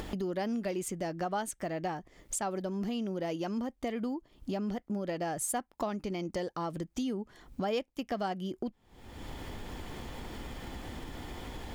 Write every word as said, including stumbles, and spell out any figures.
ಇದು ರನ್ ಗಳಿಸಿದ ಗವಾಸ್ಕರರ ಸಾವಿರದ ಒಂಬೈನೂರ ಎಂಬತ್ತೆರಡು ಎಂಬತ್ಮೂರರ ಸಬ್ ಕಾಂಟಿನೆಂಟಲ್ ಆವೃತ್ತಿಯು ವೈಯಕ್ತಿಕವಾಗಿ ಉತ್